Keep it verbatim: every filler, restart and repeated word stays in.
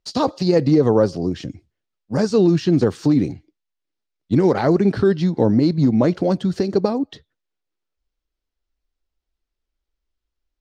Stop the idea of a resolution. Resolutions are fleeting. You know what I would encourage you, or maybe you might want to think about?